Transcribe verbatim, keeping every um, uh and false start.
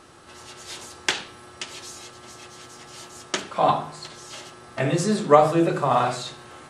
cost. And this is roughly the cost